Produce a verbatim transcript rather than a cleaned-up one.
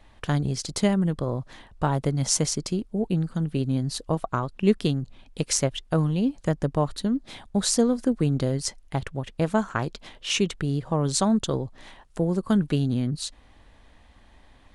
Time is determinable by the necessity or inconvenience of outlooking, except only that the bottom or sill of the windows, at whatever height, should be horizontal for the convenience